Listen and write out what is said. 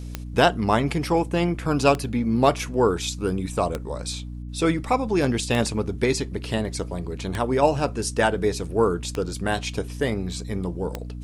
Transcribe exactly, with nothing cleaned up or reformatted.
That mind control thing turns out to be much worse than you thought it was. So you probably understand some of the basic mechanics of language and how we all have this database of words that is matched to things in the world.